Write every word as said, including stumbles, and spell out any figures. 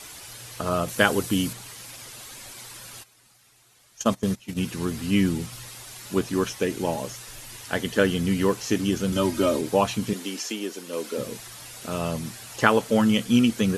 uh, that would be something that you need to review with your state laws. I can tell you New York City is a no-go. Washington, D C is a no-go. Um, California, anything